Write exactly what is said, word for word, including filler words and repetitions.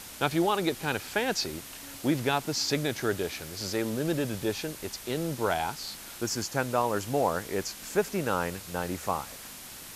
Now, if you want to get kind of fancy, we've got the Signature Edition. This is a limited edition. It's in brass. This is ten dollars more. It's fifty-nine ninety-five.